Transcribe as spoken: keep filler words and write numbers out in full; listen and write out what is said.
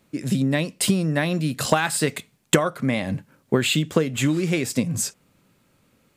the nineteen ninety classic Darkman, where she played Julie Hastings.